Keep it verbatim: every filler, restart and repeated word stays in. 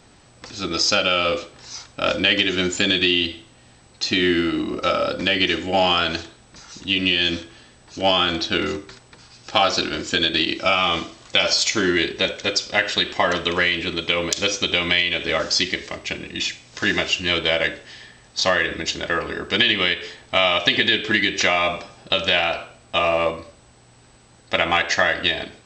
This is the set of uh, negative infinity to uh, negative one, union one to positive infinity. Um, that's true. It, that, that's actually part of the range of the domain. That's the domain of the arcsecant function. You should pretty much know that. I, sorry I didn't mention that earlier. But anyway, uh, I think I did a pretty good job of that, uh, but I might try again.